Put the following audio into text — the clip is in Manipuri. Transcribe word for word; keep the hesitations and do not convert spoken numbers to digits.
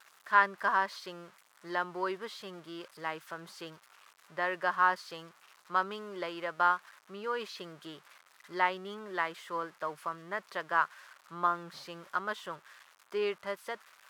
ꯈꯥꯟꯀꯥꯍꯁꯤꯡ, ꯂꯝꯕꯣꯏꯕꯁꯤꯡꯒꯤ ꯂꯥꯏꯐꯝꯁꯤꯡ, ꯗꯔꯒꯥꯍꯁꯤꯡ, ꯃꯃꯤꯡ ꯂꯩꯔꯕ ꯃꯤꯑꯣꯏꯁꯤꯡꯒꯤ ꯂꯥꯏꯅꯤꯡ ꯂꯥꯏꯁꯣꯜ ꯇꯧꯐꯝ ꯅꯠꯇ꯭ꯔꯒ ꯃꯪꯁꯤꯡ ꯑꯃꯁꯨꯡ ꯇꯤꯔꯊ ꯆꯠ